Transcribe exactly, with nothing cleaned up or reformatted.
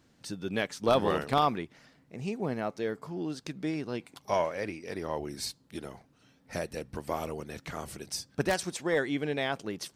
to the next level right. of comedy. And he went out there cool as could be. Like, oh, Eddie, Eddie always, you know, had that bravado and that confidence. But that's what's rare, even in athletes.